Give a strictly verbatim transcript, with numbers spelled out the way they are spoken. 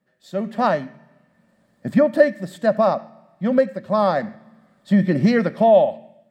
so tight, if you'll take the step up, you'll make the climb so you can hear the call.